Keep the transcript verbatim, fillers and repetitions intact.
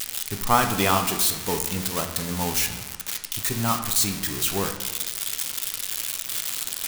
Deprived of the objects of both intellect and emotion, he could not proceed to his work.